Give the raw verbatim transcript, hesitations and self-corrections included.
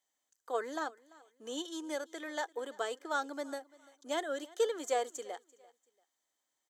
കൊള്ളാം, നീ ഈ നിറത്തിലുള്ള ഒരു ബൈക്ക് വാങ്ങുമെന്ന് ഞാൻ ഒരിക്കലും വിചാരിച്ചില്ല.